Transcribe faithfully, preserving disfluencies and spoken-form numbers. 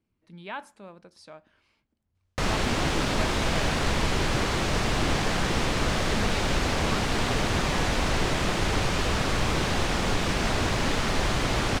Тунеядство, вот это все.